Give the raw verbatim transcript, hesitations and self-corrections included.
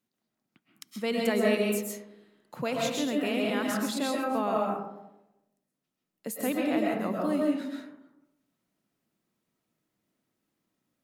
very direct question again, ask yourself, but it's time to get into Monopoly.